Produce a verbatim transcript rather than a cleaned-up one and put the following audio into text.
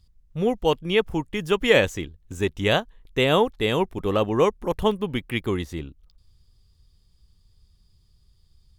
মোৰ পত্নীয়ে ফূৰ্তিত জঁপিয়াই আছিল যেতিয়া তেওঁ তেওঁৰ পুতলাবোৰৰ প্ৰথমটো বিক্ৰী কৰিছিল।